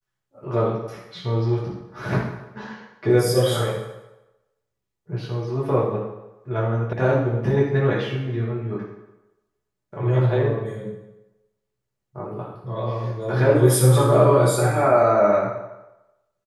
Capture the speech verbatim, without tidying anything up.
غلط، مش مظبوطة. كده اتنين متهزرش واحد. بقى. مش مظبوطة والله. لما انتهت ب مئتين واثنين وعشرين مليون يورو. انت يا نهار متخيل؟ ابيض. والله. اه لا، تخيل هم لسه مش بيصرفوا بقى عارفين وقتها.